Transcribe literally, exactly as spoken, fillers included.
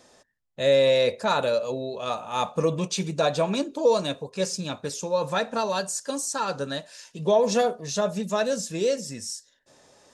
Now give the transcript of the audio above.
É, cara, o- a, a produtividade aumentou, né? Porque assim, a pessoa vai para lá descansada, né? Igual já, já vi várias vezes.